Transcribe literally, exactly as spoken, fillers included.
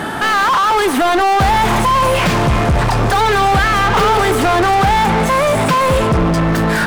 I always run away. I don't know why I always run away.